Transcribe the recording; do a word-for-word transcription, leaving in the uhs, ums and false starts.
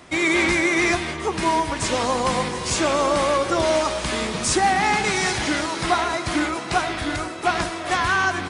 몸을 더 쉬어도 이제는 Goodbye, goodbye, goodbye 나를